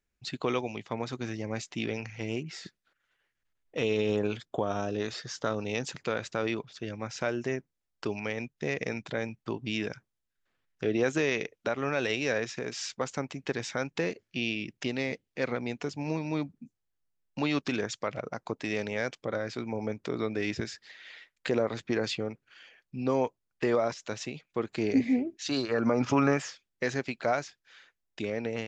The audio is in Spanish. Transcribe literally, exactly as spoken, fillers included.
un psicólogo muy famoso que se llama Stephen Hayes, el cual es estadounidense, él todavía está vivo. Se llama Sal de tu mente, entra en tu vida. Deberías de darle una leída, es, es bastante interesante y tiene herramientas muy, muy, muy útiles para la cotidianidad, para esos momentos donde dices que la respiración no te basta, ¿sí? Porque Ujú. sí, el mindfulness es eficaz, tiene